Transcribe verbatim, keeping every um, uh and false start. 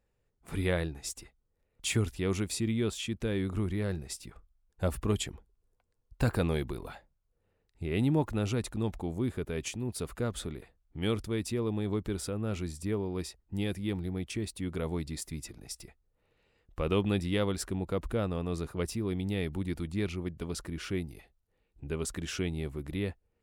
В реальности. Черт, я уже всерьез считаю игру реальностью. А впрочем, так оно и было. Я не мог нажать кнопку «Выход» и очнуться в капсуле. Мертвое тело моего персонажа сделалось неотъемлемой частью игровой действительности. Подобно дьявольскому капкану, оно захватило меня и будет удерживать до воскрешения. До воскрешения в игре